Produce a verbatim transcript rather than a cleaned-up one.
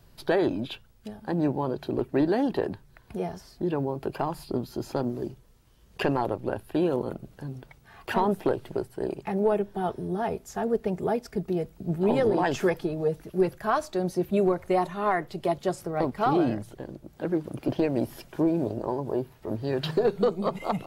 stage, yeah. and you want it to look related. Yes. You don't want the costumes to suddenly come out of left field and, and conflict and, with the... And what about lights? I would think lights could be a really oh, tricky with, with costumes if you work that hard to get just the right oh, color. Please. And everyone could hear me screaming all the way from here to...